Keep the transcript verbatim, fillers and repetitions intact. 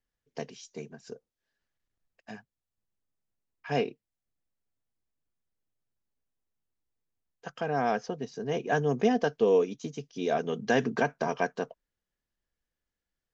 たりしています。はい。だから、そうですね。あの、ベアだと一時期、あの、だいぶガッと上がった